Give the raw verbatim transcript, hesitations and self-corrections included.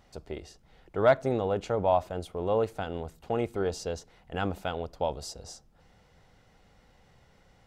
apiece. Directing the Latrobe offense were Lily Fenton with twenty-three assists and Emma Fenton with twelve assists.